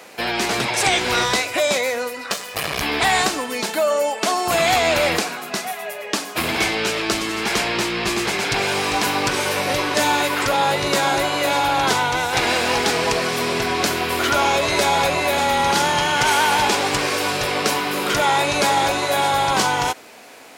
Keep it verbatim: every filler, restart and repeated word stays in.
Take my hand and we go away. And I cry, I, I, cry, I, I, cry, I, I.